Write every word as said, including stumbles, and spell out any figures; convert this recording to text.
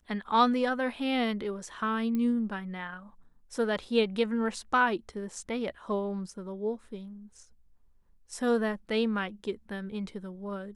and on the other hand it was high noon by now, so that he had given respite to the stay-at-homes of the Wolfings, so that they might get them into the wood.